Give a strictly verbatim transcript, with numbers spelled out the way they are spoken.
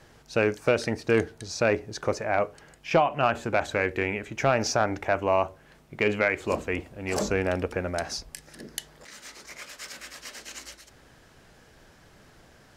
So the first thing to do, as I say, is cut it out. Sharp knife's the best way of doing it. If you try and sand Kevlar, it goes very fluffy and you'll soon end up in a mess.